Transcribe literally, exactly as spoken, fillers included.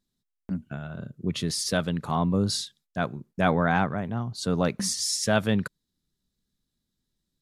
uh, which is seven combos that that we're at right now. So like seven